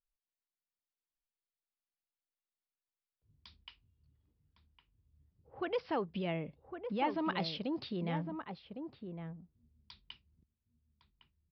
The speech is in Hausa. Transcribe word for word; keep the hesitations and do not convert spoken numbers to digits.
Hudu sau biyar ya zama ashirin kenan. Ya zama ashirin kenan.